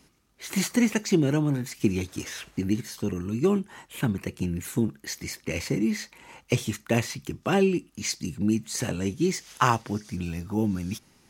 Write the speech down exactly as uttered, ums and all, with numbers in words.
Στις τρεις τα ξημερώματα της Κυριακής οι δείκτες των ρολογιών θα μετακινηθούν στις τέσσερις. Έχει φτάσει και πάλι η στιγμή της αλλαγής από την λεγόμενη